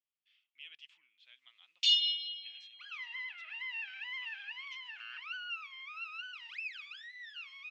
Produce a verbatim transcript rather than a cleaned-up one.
Mere værdifulde end særlig mange andre, fordi alle tænker, at det er